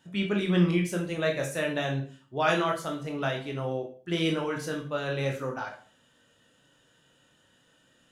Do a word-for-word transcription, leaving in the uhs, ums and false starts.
People even need something like Ascend, and why not something like, you know, plain old simple Airflow D A C?